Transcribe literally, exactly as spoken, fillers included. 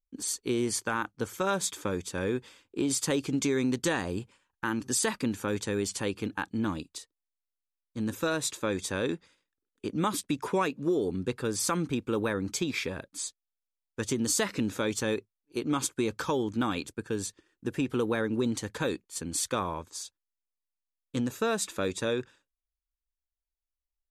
is that the first photo is taken during the day and the second photo is taken at night. In the first photo, it must be quite warm because some people are wearing t-shirts. But in the second photo, it must be a cold night because the people are wearing winter coats and scarves. In the first photo,